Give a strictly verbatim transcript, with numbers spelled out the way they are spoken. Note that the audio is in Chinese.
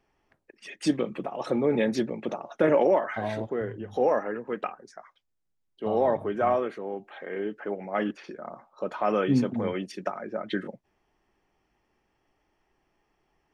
也基本不打了，很多年基本不打了，但是偶尔还是会，哦、偶尔还是会打一下，就偶尔回家的时候陪、哦、陪我妈一起啊，和她的一些朋友一起打一下、嗯、这种。